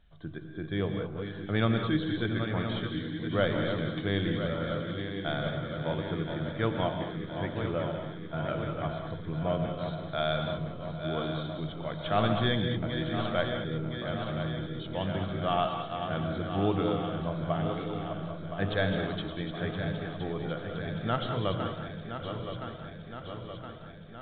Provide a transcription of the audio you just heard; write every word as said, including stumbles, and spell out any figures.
to, to deal with. I mean, on the two specific points that you raised, you know, clearly uh, uh, volatility in the gilt markets in particular uh, over the past couple of months um, was was quite challenging. As you'd expect, uh, responding to that, um, there's a broader non-bank agenda which is being taken forward at the international level.